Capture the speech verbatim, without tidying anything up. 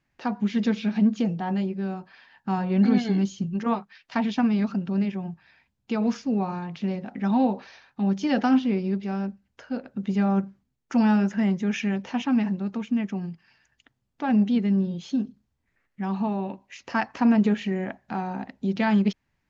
它不是就是很简单的一个啊、圆柱形的嗯形状，它是上面有很多那种雕塑啊之类的。然后呃我记得当时有一个比较特比较重要的特点，就是它上面很多都是那种断臂的女性，然后是她她们就是呃以这样一个